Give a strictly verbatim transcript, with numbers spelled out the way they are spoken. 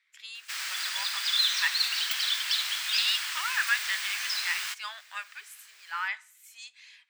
écrivent pour recevoir son contenu gratuit. Et probablement que j'aurais eu une réaction un peu similaire si